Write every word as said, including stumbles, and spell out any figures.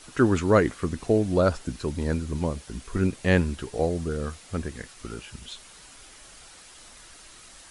Victor was right, for the cold lasted till the end of the month and put an end to all their hunting expeditions.